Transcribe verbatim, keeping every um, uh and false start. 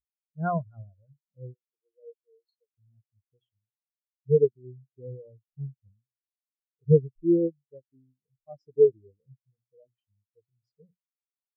Now, however, as to the right use of the mathematician, notably Georg Cantor, it has appeared that the impossibility of infinite collections was a mistake.